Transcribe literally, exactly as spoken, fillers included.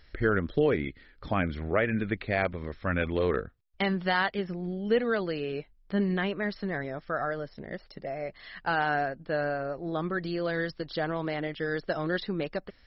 paired employee climbs right into the cab of a front-end loader. And that is literally the nightmare scenario for our listeners today. Uh, the lumber dealers, the general managers, the owners who make up the